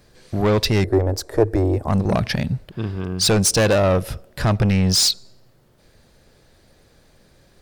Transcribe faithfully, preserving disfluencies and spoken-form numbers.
royalty agreements could be on the blockchain. Mm-hmm. So instead of companies